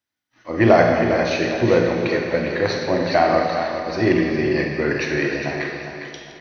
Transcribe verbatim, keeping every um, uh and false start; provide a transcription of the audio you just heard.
A világhíresség tulajdonképpeni központjának, az élőlények bölcsőjének.